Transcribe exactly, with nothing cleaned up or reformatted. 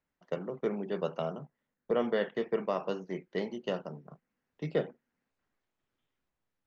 कर लो, फिर मुझे बताना, फिर हम बैठ के फिर वापस देखते हैं कि क्या करना। ठीक है।